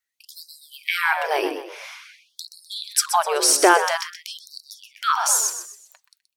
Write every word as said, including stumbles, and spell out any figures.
Airplane. It's on your standard bus.